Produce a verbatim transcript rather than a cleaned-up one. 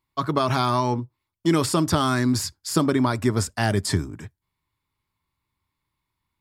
talk about how, you know, sometimes somebody might give us attitude.